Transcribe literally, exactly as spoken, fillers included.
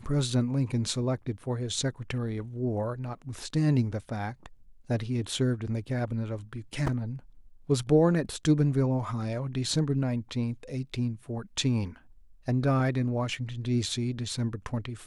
President Lincoln selected for his Secretary of War, notwithstanding the fact that he had served in the cabinet of Buchanan, was born at Steubenville, Ohio, December nineteenth, eighteen fourteen, and died in Washington, D C, December twenty-first.